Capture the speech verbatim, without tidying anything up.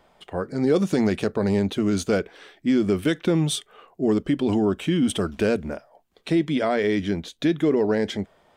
part. And the other thing they kept running into is that either the victims or the people who were accused are dead now. K P I agents did go to a ranch in